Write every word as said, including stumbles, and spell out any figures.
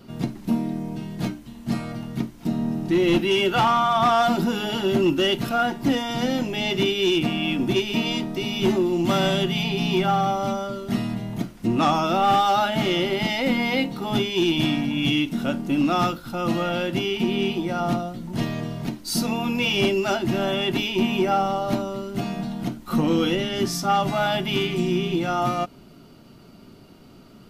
तेरी राह देखत मेरी बीती उमरिया, ना आए कोई खत ना खबरिया, सुनी नगरिया खोए सावरिया।